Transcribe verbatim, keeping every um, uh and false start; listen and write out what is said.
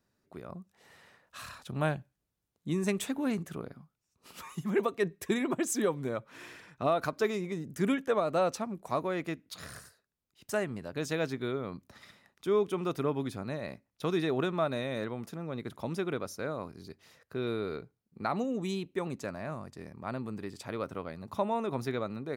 고요. 하, 정말 인생 최고의 인트로예요. 이 말밖에 드릴 말씀이 없네요. 아, 갑자기 이게 들을 때마다 참 과거에 이렇게 참 휩싸입니다. 그래서 제가 지금 쭉 좀 더 들어보기 전에 저도 이제 오랜만에 앨범을 트는 거니까 검색을 해봤어요. 이제 그 나무위병 있잖아요. 이제 많은 분들이 이제 자료가 들어가 있는 커먼을 검색해봤는데